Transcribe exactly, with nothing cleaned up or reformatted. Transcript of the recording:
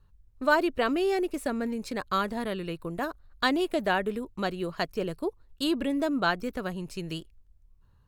వారి ప్రమేయానికి సంబంధించిన ఆధారాలు లేకుండా అనేక దాడులు మరియు హత్యలకు ఈ బృందం బాధ్యత వహించింది.